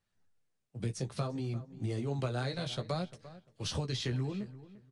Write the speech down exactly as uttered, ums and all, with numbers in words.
ובעצם כבר מהיום בלילה, שבת, ראש חודש אלול,